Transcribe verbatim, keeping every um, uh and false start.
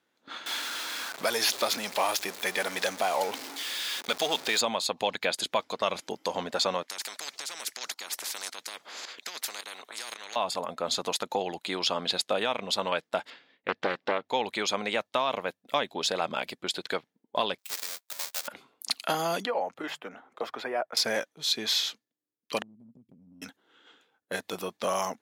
välissä taas niin pahasti, että ei tiedä miten päin olla. Me puhuttiin samassa podcastissa, pakko tarttua tuohon mitä sanoit äsken. Puhuttiin samassa podcastissa niin tota, Dodsoneiden Jarno Laasalan kanssa tuosta koulukiusaamisesta. Jarno sanoi, että, että, että koulukiusaaminen jättää arvet aikuiselämääkin. Pystytkö allekirjoittamaan tämän? Äh, joo, pystyn, koska se, se siis että tota,